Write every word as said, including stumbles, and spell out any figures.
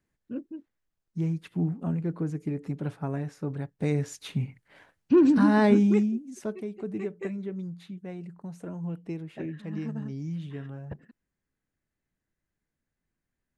E aí, tipo, a única coisa que ele tem pra falar é sobre a peste. Ai, só que aí quando ele aprende a mentir, velho, ele constrói um roteiro cheio de alienígena.